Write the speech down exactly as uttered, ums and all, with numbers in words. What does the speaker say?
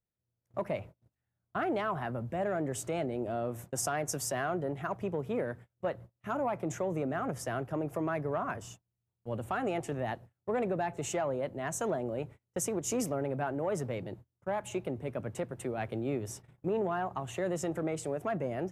Okay, I now have a better understanding of the science of sound and how people hear, but how do I control the amount of sound coming from my garage? Well, to find the answer to that, we're going to go back to Shelley at NASA Langley to see what she's learning about noise abatement. Perhaps she can pick up a tip or two I can use. Meanwhile, I'll share this information with my band,